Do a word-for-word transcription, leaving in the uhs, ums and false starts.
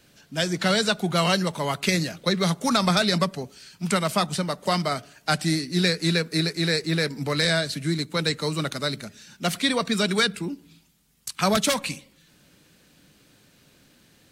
na zikaweza kugawanywa kwa Wakenya. Kwa hivyo hakuna mahali ambapo mtu anafaa kusema kwamba ati ile ile ile ile, ile mbolea sijui ilikwenda ikauzwa na kadhalika. Nafikiri wapinzani wetu hawachoki